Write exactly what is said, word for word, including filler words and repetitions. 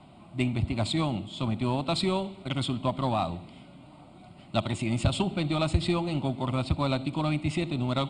de investigación sometido a votación, resultó aprobado. La presidencia suspendió la sesión en concordancia con el artículo veintisiete, número